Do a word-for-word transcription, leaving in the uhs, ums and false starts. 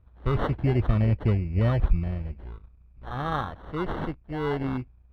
First Security Financial Wealth Manager. Ah, First Security